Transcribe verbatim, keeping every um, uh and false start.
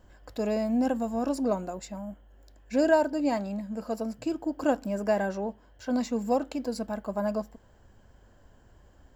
który nerwowo rozglądał się. Żyrardowianin, wychodząc kilkukrotnie z garażu, przenosił worki do zaparkowanego w